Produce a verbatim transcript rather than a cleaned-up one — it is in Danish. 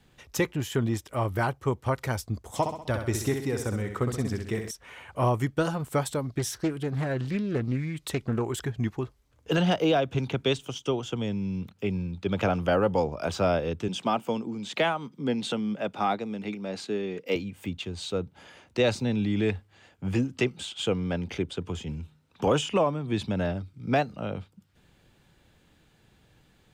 teknisk journalist og vært på podcasten Prompt, der beskæftiger sig med kunstig intelligens. Og vi bad ham først om at beskrive den her lille nye teknologiske nybrud. Den her A I-pen kan bedst forstås som en, en, det, man kalder en wearable. Altså, det er en smartphone uden skærm, men som er pakket med en hel masse A I-features. Så det er sådan en lille hvid dims, som man klipser på sin brystlomme, hvis man er mand.